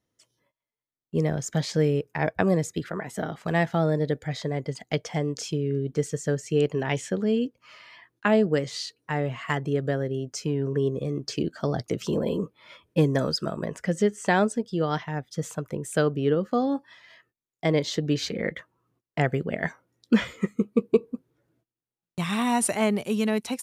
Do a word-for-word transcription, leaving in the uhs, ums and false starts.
you know, especially, I, I'm going to speak for myself. When I fall into depression, I, dis- I tend to disassociate and isolate. I wish I had the ability to lean into collective healing in those moments, because it sounds like you all have just something so beautiful, and it should be shared everywhere. Yes. And, you know, it takes